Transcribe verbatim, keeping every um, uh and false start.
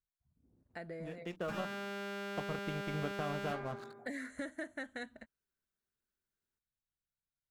Ada yang ya, itu apa? Overthinking bersama-sama.